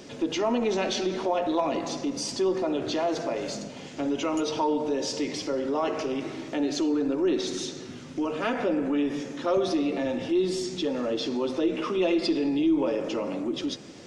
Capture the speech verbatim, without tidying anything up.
The drumming is actually quite light. It's still kind of jazz-based, and the drummers hold their sticks very lightly, and it's all in the wrists. What happened with Cozy and his generation was they created a new way of drumming, which was